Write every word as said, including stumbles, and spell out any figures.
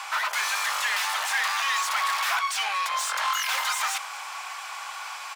We've been in the game for ten years making bad tunes.